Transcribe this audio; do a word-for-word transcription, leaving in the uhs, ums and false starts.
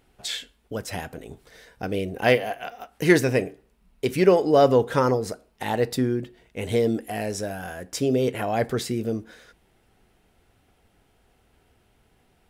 what's happening. I mean, I, I here's the thing. If you don't love O'Connell's attitude and him as a teammate, how I perceive him,